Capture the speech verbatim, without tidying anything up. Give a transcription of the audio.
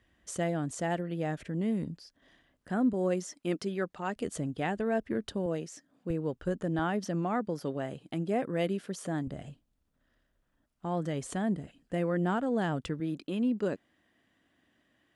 Say on Saturday afternoons, "Come, boys, empty your pockets and gather up your toys. We will put the knives and marbles away and get ready for Sunday." All day Sunday, they were not allowed to read any book.